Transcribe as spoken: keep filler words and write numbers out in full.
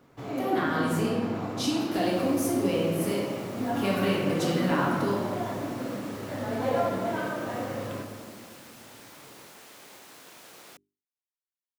Analisi circa le conseguenze che avrebbe generato